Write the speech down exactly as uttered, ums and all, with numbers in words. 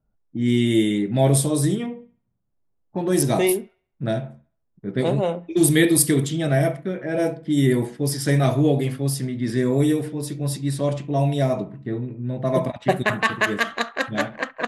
E moro sozinho com dois gatos, Sim. né? Eu tenho, um Aham. dos medos que eu tinha na época era que eu fosse sair na rua, alguém fosse me dizer oi e eu fosse conseguir só articular um miado, porque eu não estava praticando português, né?